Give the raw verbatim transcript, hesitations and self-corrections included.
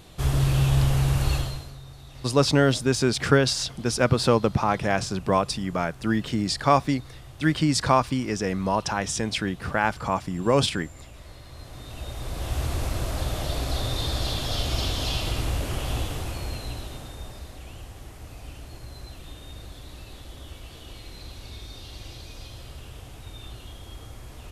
Listeners, this is Chris. This episode of the podcast is brought to you by Three Keys Coffee. Three Keys Coffee is a multi-sensory craft coffee roastery.